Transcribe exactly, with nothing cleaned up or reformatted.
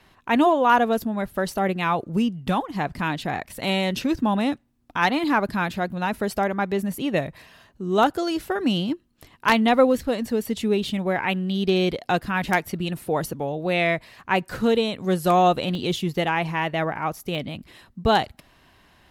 I know a lot of us, when we're first starting out, we don't have contracts. And truth moment, I didn't have a contract when I first started my business either. Luckily for me, I never was put into a situation where I needed a contract to be enforceable, where I couldn't resolve any issues that I had that were outstanding. But